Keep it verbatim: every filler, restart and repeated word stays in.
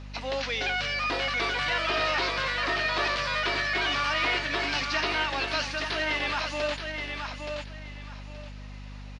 four wheel, four wheel يلا ما اريد منك جنة والبس الطيني محبوب